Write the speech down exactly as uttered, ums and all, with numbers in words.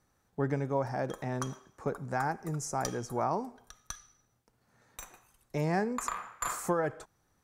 we're going to go ahead and put that inside as well. And for a